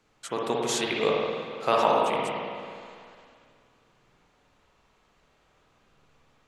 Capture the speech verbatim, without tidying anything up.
说都不是一个很好的君主。